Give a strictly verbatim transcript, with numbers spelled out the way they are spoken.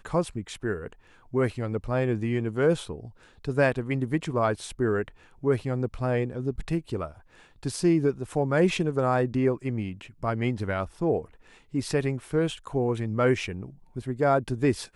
cosmic spirit working on the plane of the universal to that of individualized spirit working on the plane of the particular, to see that the formation of an ideal image by means of our thought is setting first cause in motion with regard to this